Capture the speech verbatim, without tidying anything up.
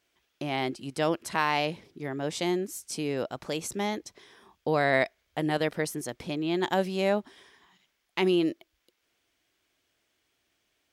and you don't tie your emotions to a placement or another person's opinion of you, I mean,